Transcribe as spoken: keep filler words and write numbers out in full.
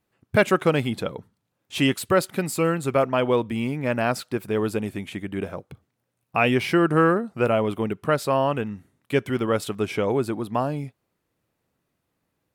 Petra Konehito. She expressed concerns about my well-being and asked if there was anything she could do to help. I assured her that I was going to press on and get through the rest of the show, as it was my